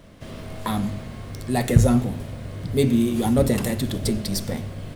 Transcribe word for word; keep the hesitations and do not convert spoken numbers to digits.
Um, like example, maybe you are not entitled to take this pen.